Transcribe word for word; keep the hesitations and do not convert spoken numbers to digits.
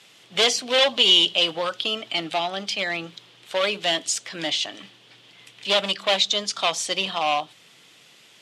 This will be a Working and Volunteering for Events Commission. If you have any questions, call City Hall